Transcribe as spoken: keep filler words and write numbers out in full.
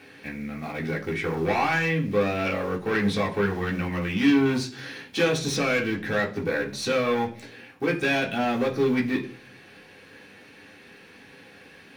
And I'm not exactly sure why, but our recording software we normally use just decided to crap the bed. So with that, uh, luckily we did...